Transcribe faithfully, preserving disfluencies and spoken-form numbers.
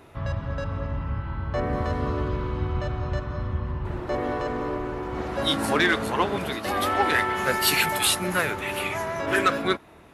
이 거리를 걸어본 적이 진짜 처음이야. 난 지금도 신나요 되게. 맨날 공연